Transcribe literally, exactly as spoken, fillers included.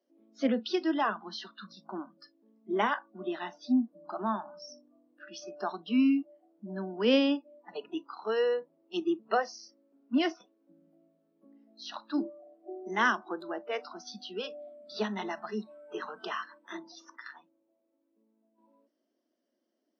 C'est le pied de l'arbre surtout qui compte, là où les racines commencent. Plus c'est tordu, noué, avec des creux et des bosses, mieux c'est. Surtout, l'arbre doit être situé bien à l'abri des regards indiscrets.